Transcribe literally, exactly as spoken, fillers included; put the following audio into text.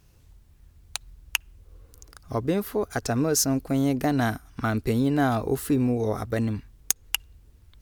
Ɔbɛnfo Atamusin kwenye Ghana mampanyin a ofiri mu wɔ aba no mu.